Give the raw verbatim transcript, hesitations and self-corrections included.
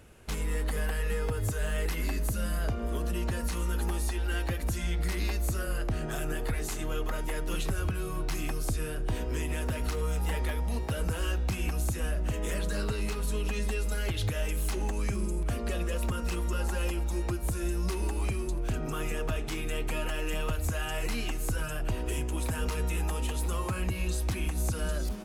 Мире королева царица, внутри котенок, но сильна как тигрица. Она красивая, брат, я точно влюбился. Меня так кроет, я как будто напился. Я ждал ее всю жизнь, не знаешь, кайфую, когда смотрю в глаза и в губы целую. Моя богиня, королева, царица, и пусть нам этой ночью снова не спится.